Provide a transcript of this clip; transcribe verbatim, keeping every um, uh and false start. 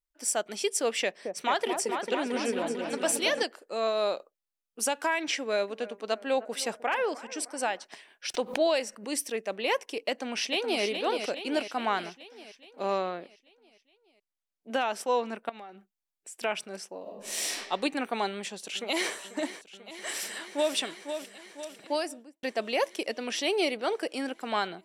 соотноситься вообще с матрицей, в которой мы живем. Напоследок, э, заканчивая вот эту подоплеку всех правил, хочу сказать, что поиск быстрой таблетки — это мышление ребенка и наркомана. Э, да, слово наркоман. Страшное слово. А быть наркоманом еще страшнее. В общем, поиск быстрой таблетки — это мышление ребенка и наркомана.